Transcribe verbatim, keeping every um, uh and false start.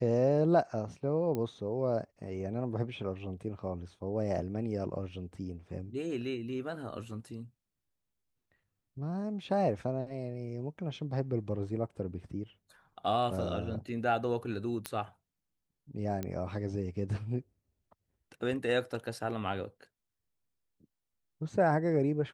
آه لا، اصل هو بص، هو يعني انا ما بحبش الارجنتين خالص، فهو يا المانيا يا الارجنتين، فاهم؟ ليه ليه ليه مالها الارجنتين؟ ما مش عارف انا، يعني ممكن عشان بحب البرازيل اكتر بكتير. اه ف فالارجنتين ده عدوك اللدود، صح؟ يعني اه حاجه زي كده. طب انت ايه اكتر كاس عالم عجبك؟ بص، هي حاجه غريبه